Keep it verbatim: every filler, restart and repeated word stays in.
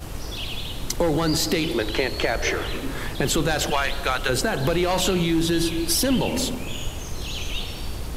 or one statement can't capture. And so that's why God does that. But he also uses symbols.